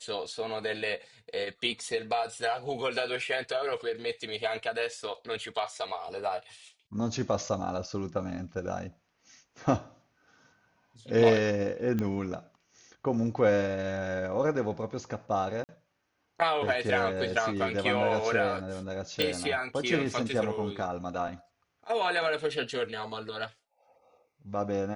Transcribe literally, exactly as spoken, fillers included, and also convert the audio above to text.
so- sono delle eh, Pixel Buds da Google da duecento euro, permettimi che anche adesso non ci passa male, dai. Non ci passa male assolutamente, dai. Poi. E, e nulla. Comunque, ora devo proprio scappare Ah, ok, tranqui, perché tranqui, sì, devo anch'io andare a ora. cena, devo andare a Sì, sì, cena. Poi ci anch'io, infatti risentiamo con sono. calma, dai. Ah, voglia, vale, poi ci aggiorniamo allora. Va bene.